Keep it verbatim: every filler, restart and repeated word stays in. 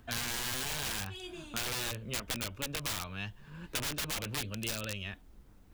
อ่าอยากเป็นแบบเพื่อนเจ้าบ่าวไหมแต่เพื่อนเจ้าบ่าวเป็นผู้หญิงคนเดียวอะไรอย่างเงี้ย